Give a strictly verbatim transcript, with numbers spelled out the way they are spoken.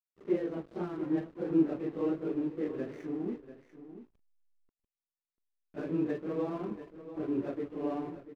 je zapsáno hned v první kapitole prvních pět veršů. První Petrova, první kapitola,